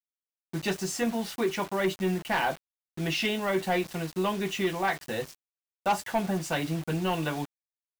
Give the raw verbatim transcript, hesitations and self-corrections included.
With just a simple switch operation in the cab, the machine rotates on its longitudinal axis, thus compensating for non-level